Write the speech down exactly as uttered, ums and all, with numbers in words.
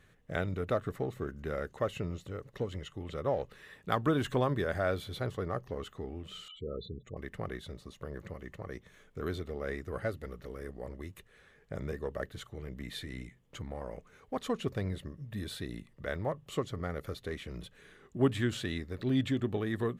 And uh, Doctor Fulford uh, questions the closing schools at all. Now, British Columbia has essentially not closed schools uh, since twenty twenty, since the spring of twenty twenty. There is a delay. There has been a delay of one week, and they go back to school in B C tomorrow. What sorts of things do you see, Ben? What sorts of manifestations would you see that lead you to believe, or